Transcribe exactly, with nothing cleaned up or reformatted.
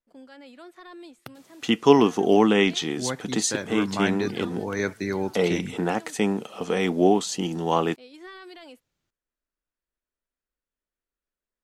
People of all ages participating in a enacting of a war scene while it